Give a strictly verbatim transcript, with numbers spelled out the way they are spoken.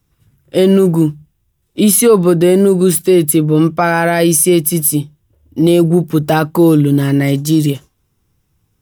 Enugu, isi obodo Enugu steeti bụ mpaghara isi etiti na-egwupụta koolu na Naịjirịa.